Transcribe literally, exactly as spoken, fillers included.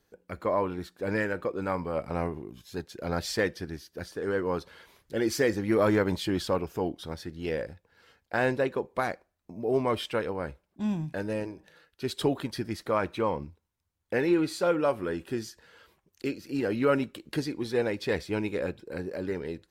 I got hold of this, and then I got the number, and I said, and I said to this, I said who it was, and it says, "Are you are you having suicidal thoughts?" And I said, "Yeah," and they got back almost straight away. Mm. And then just talking to this guy John, and he was so lovely because it's you know you only because it was N H S, you only get a, a, a limited